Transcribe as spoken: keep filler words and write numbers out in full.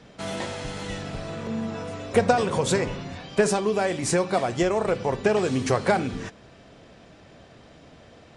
¿Qué tal, José? Te saluda Eliseo Caballero, reportero de Michoacán.